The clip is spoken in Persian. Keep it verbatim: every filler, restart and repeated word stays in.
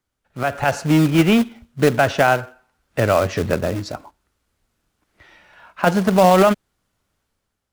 و تصمیم گیری به بشر ارائه شده در این زمان. حضرت بهاءالله